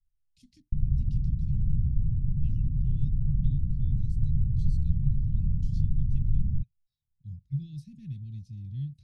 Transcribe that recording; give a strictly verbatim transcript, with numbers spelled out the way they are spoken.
큐큐 티켓 큐큐 여러분 다른 또 미국 그 나스닥 지수 따라가는 그런 주식 이티에프가 있거든. 어 그거 세 배 레버리지를